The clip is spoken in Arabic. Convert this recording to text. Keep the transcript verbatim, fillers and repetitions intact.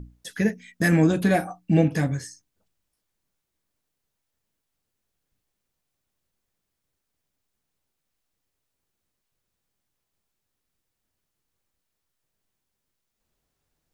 وكده. لا الموضوع طلع ممتع بس.